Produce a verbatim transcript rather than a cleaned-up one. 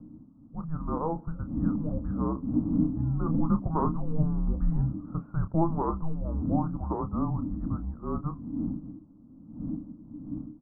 وديالنا صفة يأمر بها إنه لكم عدو مبين. فالشيطان عدو ظاهر العداوة لبني آدم.